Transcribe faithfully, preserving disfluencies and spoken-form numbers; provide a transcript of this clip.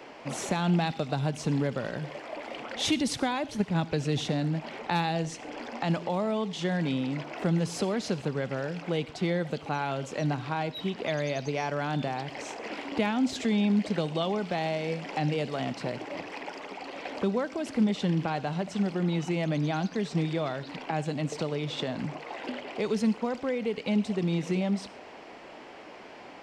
Sound map of the Hudson River. She describes the composition as an oral journey from the source of the river, Lake Tyr of the Clouds, in the high peak area of the Adirondacks, downstream to the lower bay and the Atlantic. The work was commissioned by the Hudson River Museum in Yonkers, New York, as an installation. It was incorporated into the museum's